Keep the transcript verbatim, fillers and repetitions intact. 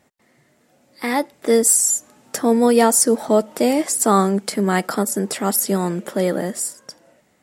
Add this Tomoyasu Hotte song to my Concentración playlist.